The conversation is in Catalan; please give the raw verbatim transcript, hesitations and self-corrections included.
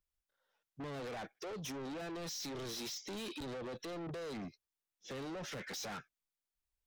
Malgrat tot, Juliana s'hi resistí i la baté amb ell, fent-lo fracassar.